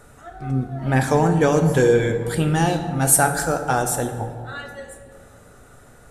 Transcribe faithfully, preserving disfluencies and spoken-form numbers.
Meurent lors du premier massacre à Celeban.